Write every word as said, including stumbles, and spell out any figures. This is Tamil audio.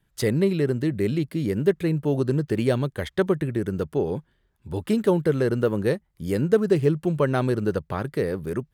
சென்னையில இருந்து டெல்லிக்கு எந்த ட்ரெயின் போகுதுனு தெரியாம கஷ்டப்பட்டுகிட்டு இருந்தப்போ புக்கிங் கவுண்டர்ல இருந்தவங்க எந்தவித ஹெல்ப்பும் பண்ணாம இருந்தத பார்க்க வெறுப்பா இருந்துச்சு.